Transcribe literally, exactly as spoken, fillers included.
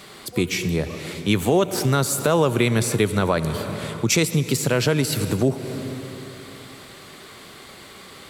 печенья. И вот настало время соревнований. Участники сражались в двух